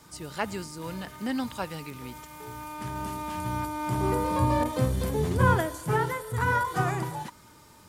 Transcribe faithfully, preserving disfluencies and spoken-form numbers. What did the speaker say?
sur Radio Zone quatre-vingt-treize virgule huit.